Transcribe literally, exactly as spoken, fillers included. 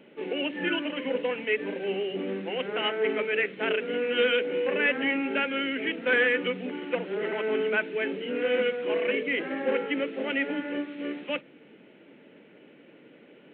Aussi l'autre jour dans le métro, entassé comme des sardines, près d'une dame j'étais debout, lorsque j'entendis ma voisine crier, pour qui me prenez-vous?